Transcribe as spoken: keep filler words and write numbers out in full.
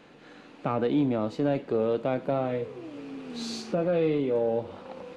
打的疫苗，现在隔大概大概有